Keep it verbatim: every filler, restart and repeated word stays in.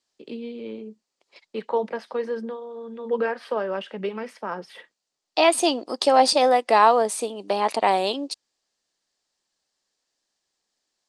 E e compra as coisas no num lugar só, eu acho que é bem mais fácil. É assim, o que eu achei legal, assim, bem atraente